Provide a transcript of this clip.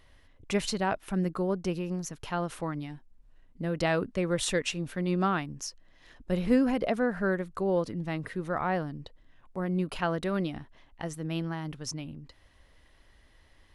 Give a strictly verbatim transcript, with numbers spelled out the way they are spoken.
drifted up from the gold diggings of California. No doubt they were searching for new mines, but who had ever heard of gold in Vancouver Island, or in New Caledonia, as the mainland was named?